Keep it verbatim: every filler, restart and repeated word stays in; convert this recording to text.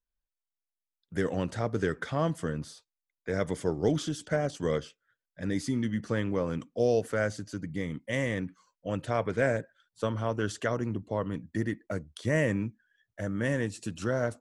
they're on top of their conference. They have a ferocious pass rush, and they seem to be playing well in all facets of the game. And on top of that, somehow their scouting department did it again and managed to draft